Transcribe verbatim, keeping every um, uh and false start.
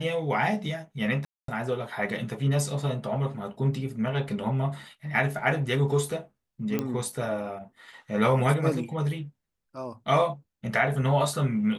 وعادي يعني يعني انت، انا عايز اقول لك حاجه، انت في ناس اصلا انت عمرك ما هتكون تيجي في دماغك ان هم يعني، عارف عارف دياجو كوستا. دياجو امم. كوستا اللي هو مهاجم اتلتيكو اسباني. مدريد. اه. اه انت عارف ان هو اصلا